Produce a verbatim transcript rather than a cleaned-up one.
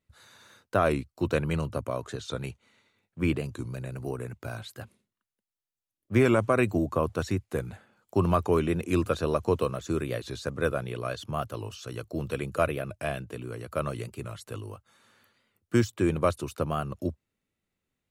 Tai kuten minun tapauksessani, viidenkymmenen vuoden päästä. Vielä pari kuukautta sitten, kun makoilin iltasella kotona syrjäisessä britannialaismaatalossa ja kuuntelin karjan ääntelyä ja kanojen kinastelua, pystyin vastustamaan up